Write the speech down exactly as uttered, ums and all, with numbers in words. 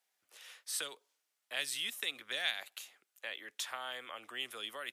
So as you think back at your time on Greenville, you've already